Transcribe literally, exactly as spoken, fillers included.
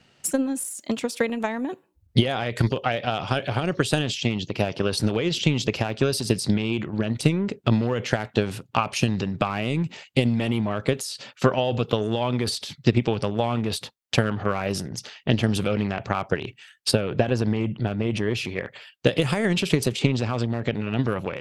in this interest rate environment? Yeah, I, compl- I uh, one hundred percent has changed the calculus. And the way it's changed the calculus is it's made renting a more attractive option than buying in many markets for all but the longest, the people with the longest term horizons in terms of owning that property. So that is a, ma- a major issue here. The higher interest rates have changed the housing market in a number of ways.